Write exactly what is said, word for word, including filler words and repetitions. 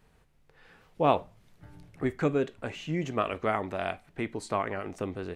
Well, we've covered a huge amount of ground there for people starting out in thumb position.